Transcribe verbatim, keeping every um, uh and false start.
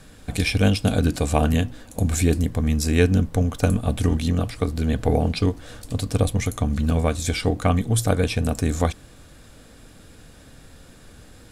Jakieś ręczne edytowanie obwiednie pomiędzy jednym punktem a drugim, na przykład gdybym je połączył, no to teraz muszę kombinować z wierzchołkami, ustawiać się na tej właśnie